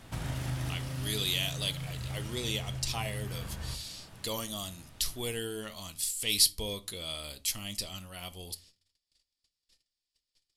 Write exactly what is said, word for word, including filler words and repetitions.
I really, like, I, I really, I'm tired of going on Twitter, on Facebook, uh, trying to unravel